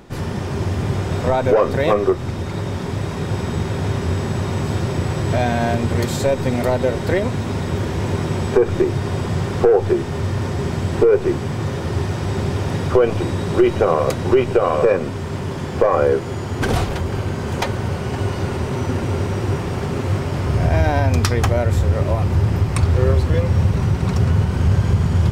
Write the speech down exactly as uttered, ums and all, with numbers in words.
radar trim and resetting radar trim. fifty, forty, thirty, twenty, retard, retard, ten, five. And reverser on. Reverse green.